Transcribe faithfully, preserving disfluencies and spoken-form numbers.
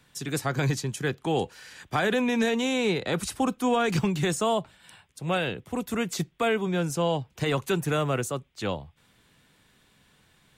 리그 사 강에 진출했고 바이에른 뮌헨이 에프씨 포르투와의 경기에서 정말 포르투를 짓밟으면서 대역전 드라마를 썼죠.